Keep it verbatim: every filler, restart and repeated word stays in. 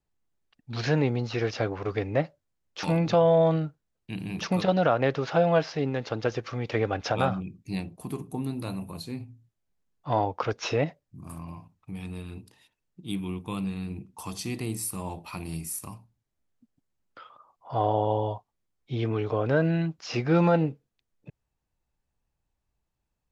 무슨 의미인지를 잘 모르겠네? 어, 충전, 음, 음, 그, 충전을 안 해도 사용할 수 있는 전자제품이 되게 아, 많잖아. 그냥 코드로 꼽는다는 거지? 어, 그렇지. 어, 그러면은 이 물건은 거실에 있어, 방에 있어? 어, 이 물건은 지금은